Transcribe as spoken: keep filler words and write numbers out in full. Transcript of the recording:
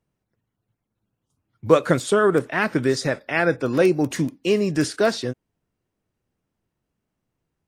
But conservative activists have added the label to any discussion